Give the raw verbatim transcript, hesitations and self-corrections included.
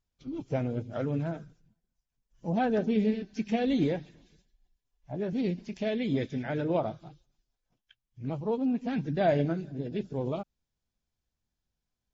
ما كانوا يفعلونها. وهذا فيه اتكالية، هذا فيه اتكالية على الورقة. المفروض أنك أنت دائما ذكر الله